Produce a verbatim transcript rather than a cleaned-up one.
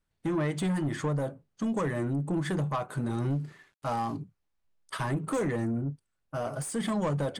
因为就像你说的，中国人共事的话，可能呃谈个人呃私生活的